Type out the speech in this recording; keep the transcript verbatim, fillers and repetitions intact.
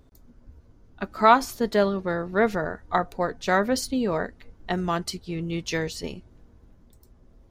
Across the Delaware River are Port Jarvis, New York, and Montague, New Jersey.